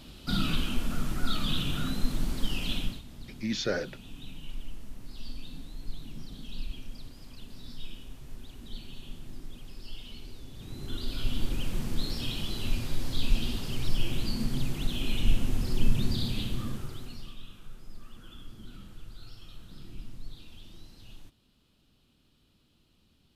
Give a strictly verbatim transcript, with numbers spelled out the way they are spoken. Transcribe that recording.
He said,